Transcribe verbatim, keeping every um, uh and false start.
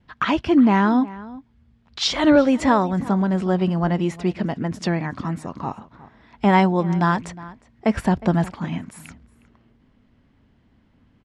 I can now generally tell when someone is living in one of these three commitments during our consult call, and I will not accept them as clients.